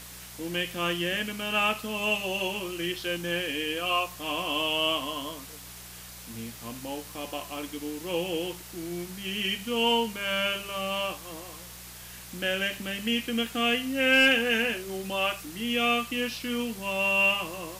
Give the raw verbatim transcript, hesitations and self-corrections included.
ומקיים אמונתו לשני אחר. מי כמוך בעל גבורות ומי דומה לך? מלך ממית ומחיה ומצמיח ישועה.